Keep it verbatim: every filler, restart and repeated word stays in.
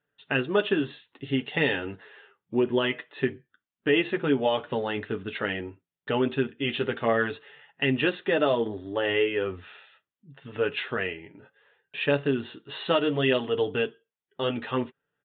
as much as he can, would like to basically walk the length of the train, go into each of the cars, and just get a lay of the train. Sheth is suddenly a little bit uncomfortable.